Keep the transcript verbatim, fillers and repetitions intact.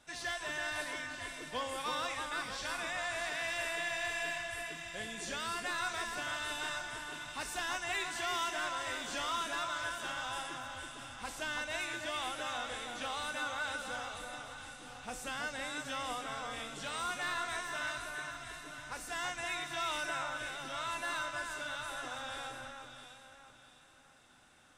برای محشره ای جانم حسن حسن ای جانم ای جانم حسن حسن ای جانم ای جانم حسن حسن ای جانم ای جانم حسن حسن ای جانم ای جانم حسن